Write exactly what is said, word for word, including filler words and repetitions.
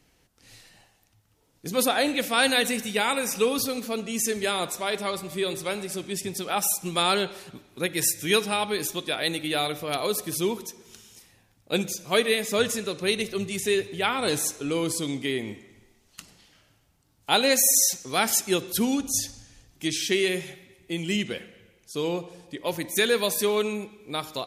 Ist mir so eingefallen, als ich die Jahreslosung von diesem Jahr zweitausendvierundzwanzig so ein bisschen zum ersten Mal registriert habe. Es wird ja einige Jahre vorher ausgesucht. Und heute soll es in der Predigt um diese Jahreslosung gehen. Alles, was ihr tut, geschehe in Liebe. So die offizielle Version nach der